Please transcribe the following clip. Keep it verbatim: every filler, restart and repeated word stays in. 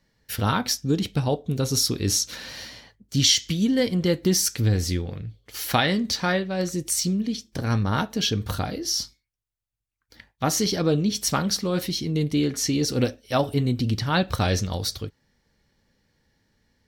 fragst, würde ich behaupten, dass es so ist. Die Spiele in der Disk-Version fallen teilweise ziemlich dramatisch im Preis, was sich aber nicht zwangsläufig in den D L Cs oder auch in den Digitalpreisen ausdrückt.